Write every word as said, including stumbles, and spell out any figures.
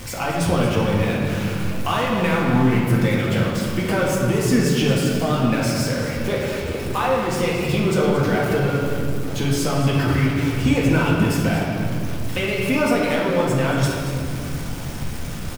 I just want to join in. I am now rooting for Daniel Jones because this is just unnecessary. I understand he was overdrafted to some degree. He is not this bad. And it feels like everyone's now just